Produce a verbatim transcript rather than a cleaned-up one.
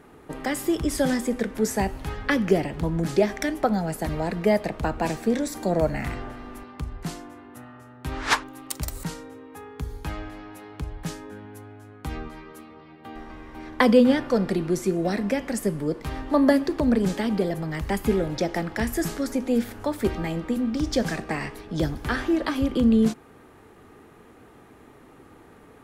Lokasi isolasi terpusat agar memudahkan pengawasan warga terpapar virus corona. Adanya kontribusi warga tersebut membantu pemerintah dalam mengatasi lonjakan kasus positif covid sembilan belas di Jakarta yang akhir-akhir ini